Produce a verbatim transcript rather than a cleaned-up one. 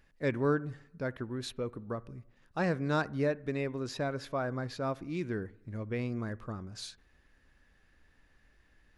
Edward, Doctor Bruce spoke abruptly, I have not yet been able to satisfy myself either in obeying my promise.